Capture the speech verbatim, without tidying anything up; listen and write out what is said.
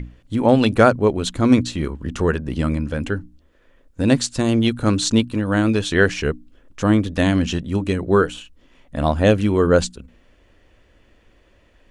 "You only got what was coming to you," retorted the young inventor. "The next time you come sneaking around this airship, trying to damage it, you'll get worse, and I'll have you arrested."